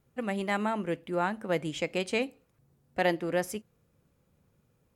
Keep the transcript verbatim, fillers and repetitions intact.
મહિનામાં મૃત્યુઆંક વધી શકે છે, પરંતુ રસી